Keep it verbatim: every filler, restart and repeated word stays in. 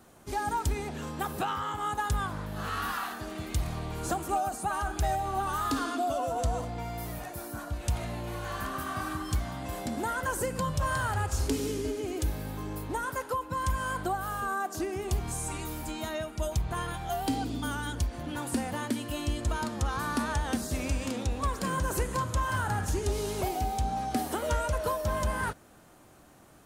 Quero vir na palma da mão. São flores para o meu amor. Nada se compara a ti, nada comparado a ti. Se um dia eu voltar a amar, não será ninguém igual a ti. Mas nada se compara a ti, nada comparado.